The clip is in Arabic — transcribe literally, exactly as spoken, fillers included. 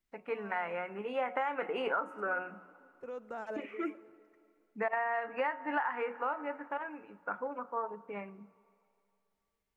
تاكلنا يعني ليه؟ هتعمل ايه اصلا؟ ترد عليا. ده بجد لا، هيطلعوا بجد فعلا يفتحونا خالص يعني.